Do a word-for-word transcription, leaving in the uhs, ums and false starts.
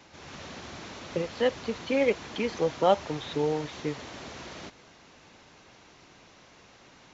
Рецепт тефтелек в кисло-сладком соусе.